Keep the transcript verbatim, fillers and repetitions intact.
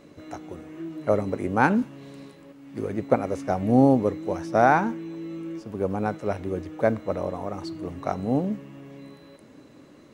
takun. Orang beriman diwajibkan atas kamu berpuasa sebagaimana telah diwajibkan kepada orang-orang sebelum kamu